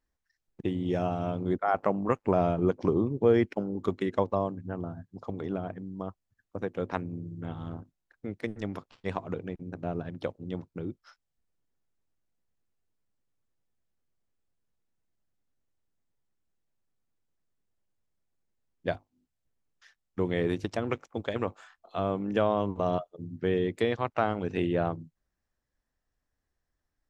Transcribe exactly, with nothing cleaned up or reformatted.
thì ờ, người ta trông rất là lực lưỡng với trông cực kỳ cao to, nên là em không nghĩ là em ờ, có thể trở thành ờ, cái cái nhân vật như họ được, nên thành ra là em chọn nhân vật nữ. Dạ, đồ nghề thì chắc chắn rất không kém rồi. Ờ, do là về cái hóa trang này thì ờ,